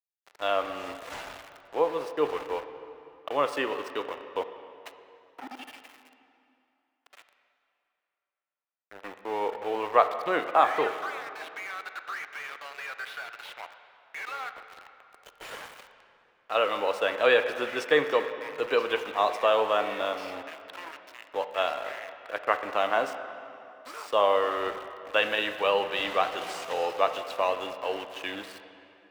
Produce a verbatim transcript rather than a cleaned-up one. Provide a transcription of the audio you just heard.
Um, what was the skill point for? I want to see what the skill point was for. For all of Raptor's move. Ah, cool. I don't remember what I was saying. Oh yeah, because this game's got a bit of a different art style than um, what uh, a Crack in Time has. So they may well be Ratchet's or Ratchet's father's old shoes.